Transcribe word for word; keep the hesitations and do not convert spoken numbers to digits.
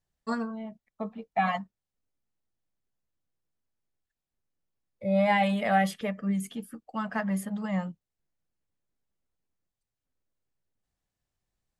Não é complicado. É, aí eu acho que é por isso que fico com a cabeça doendo.